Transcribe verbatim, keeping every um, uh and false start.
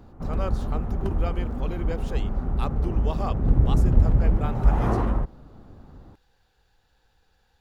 থানার শান্তিপুর গ্রামের ফলের ব্যবসায়ী আব্দুল ওয়াহাব বাসের ধাক্কায় প্রাণ হারিয়েছিলেন।